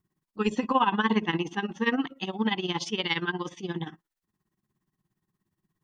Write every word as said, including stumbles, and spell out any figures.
Goizeko hamarretan izan zen egunari hasiera emango ziona.